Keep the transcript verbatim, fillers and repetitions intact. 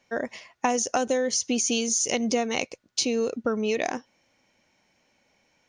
as other species endemic to Bermuda.